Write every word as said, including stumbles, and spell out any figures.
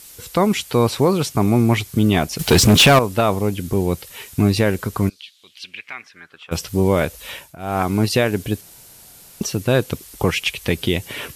в том, что с возрастом он может меняться. То есть сначала, да, вроде бы вот мы взяли какого-нибудь, вот с британцами это часто бывает, мы взяли британца, да, это кошечки такие,